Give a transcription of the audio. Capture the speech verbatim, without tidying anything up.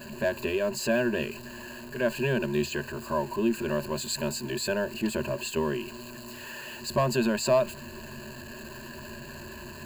Back day on Saturday. Good afternoon, I'm News Director Carl Cooley for the Northwest Wisconsin News Center. Here's our top story. Sponsors are sought